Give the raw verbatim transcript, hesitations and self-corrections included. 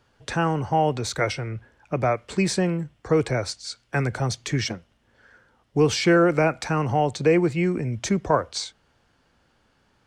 town hall discussion about policing, protests, and the Constitution. We'll share that town hall today with you in two parts.